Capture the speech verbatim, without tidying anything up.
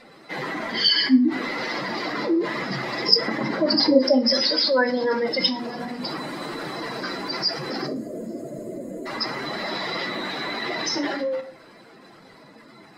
Smooth things up so I can make the camera.